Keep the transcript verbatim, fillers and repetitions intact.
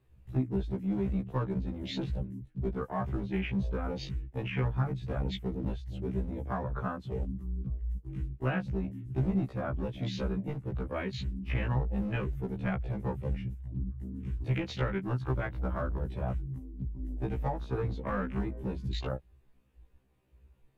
Complete list of U A V plugins in your system with their authorization status and show hide status for the lists within the Apollo console. Lastly, the MIDI tab lets you set an input device, channel, and note for the tap tempo function. To get started, let's go back to the hardware tab. The default settings are a great place to start.